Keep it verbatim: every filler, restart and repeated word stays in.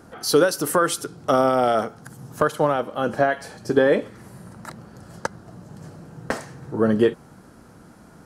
So that's the first uh, first one I've unpacked today. We're going to get